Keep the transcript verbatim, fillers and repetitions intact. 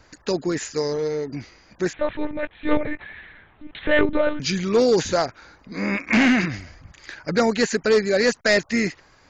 Tutto questo, questa formazione pseudo-argillosa, abbiamo chiesto il parere di vari esperti.